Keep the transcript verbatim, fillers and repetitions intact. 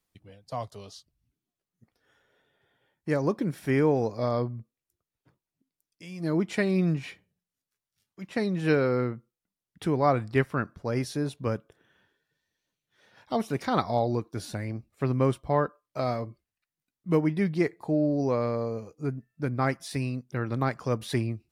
Man, talk to us. Yeah, look and feel. Um, you know, we change, we change uh, to a lot of different places, but I would say they kind of all look the same for the most part. Uh, but we do get cool uh, the the night scene or the nightclub scene